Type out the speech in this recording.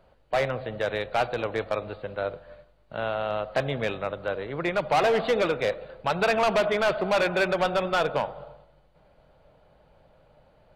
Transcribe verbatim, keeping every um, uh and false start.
பயணம் செஞ்சாரு, காத்துல அப்படியே பறந்து சென்றார், தண்ணி மேல் நடந்தாரு. இப்படின்னா பல விஷயங்கள் இருக்கு. மந்திரங்கள்லாம் பாத்தீங்கன்னா சும்மா ரெண்டு ரெண்டு மந்திரம் தான் இருக்கும்.